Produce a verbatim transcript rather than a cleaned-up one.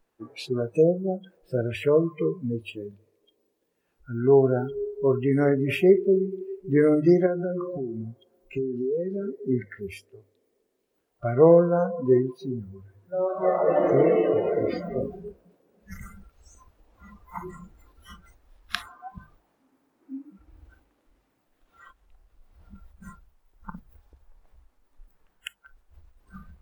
sulla terra sarà sciolto nei cieli. Allora ordinò ai discepoli di non dire ad alcuno che egli era il Cristo. Parola del Signore. Gloria a Cristo.